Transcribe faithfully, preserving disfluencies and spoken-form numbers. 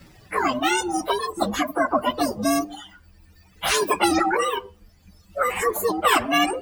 ก่อนหน้านี้ก็ยังเขียนทำตัวปกติดีใครจะไปรู้ว่าว่าเขาคิดแบบนั้น